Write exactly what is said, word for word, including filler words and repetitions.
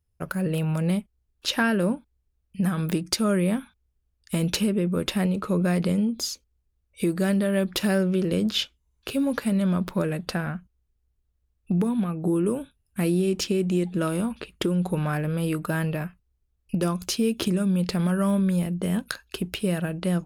ka limone calo Nam Victoria, Entebbe Botanical Gardens, Uganda Reptile Village ki mukene mapol ata. Boma Gulu aye tye dit loyo ki tung kumalo me Uganda, dok tye kilomita maromo mia adek ki pyera adek